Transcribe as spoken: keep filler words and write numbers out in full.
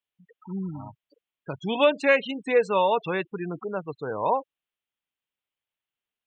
음. 자, 두 번째 힌트에서 저의 추리는 끝났었어요.